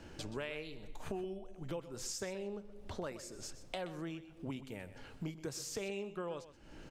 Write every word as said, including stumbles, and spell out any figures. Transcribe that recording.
Ray and the crew, we go to the same places every weekend, meet the same girls.